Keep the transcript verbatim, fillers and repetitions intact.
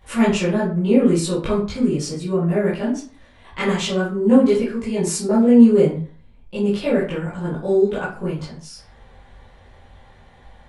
French are not nearly so punctilious as you Americans, and I shall have no difficulty in smuggling you in, in the character of an old acquaintance."